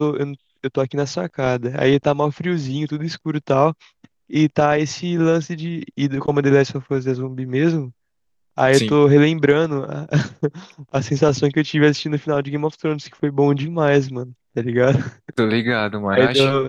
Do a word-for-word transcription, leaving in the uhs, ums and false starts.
tô, eu, não- eu tô aqui na sacada. Aí tá mal friozinho, tudo escuro e tal. E tá esse lance de. E do- como The Last of Us é zumbi mesmo. Aí eu Sim. tô relembrando a, a sensação que eu tive assistindo o final de Game of Thrones, que foi bom demais, mano. Tá ligado? Tô ligado, mano. Aí Acho. deu,